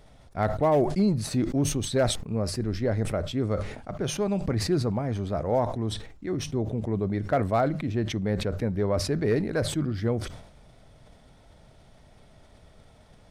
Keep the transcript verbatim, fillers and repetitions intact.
A qual índice o sucesso numa cirurgia refrativa, a pessoa não precisa mais usar óculos. E eu estou com o Clodomiro Carvalho, que gentilmente atendeu a C B N, ele é cirurgião